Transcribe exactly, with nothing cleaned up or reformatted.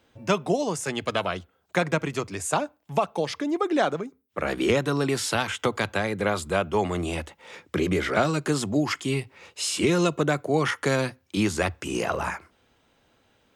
Да голоса не подавай. Когда придет лиса, в окошко не выглядывай. Проведала лиса, что кота и дрозда дома нет. Прибежала к избушке, села под окошко и запела.